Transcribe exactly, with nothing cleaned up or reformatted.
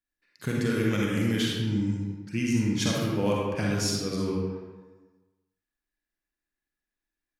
Könnte irgendwann im Englischen riesen Shuffleboard Palace oder so.